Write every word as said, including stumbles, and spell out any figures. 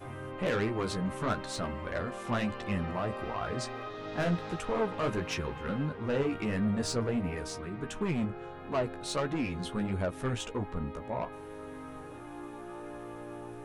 Harry was in front somewhere, flanked in likewise, and the twelve other children lay in miscellaneously between, like sardines when you have first opened the bottle.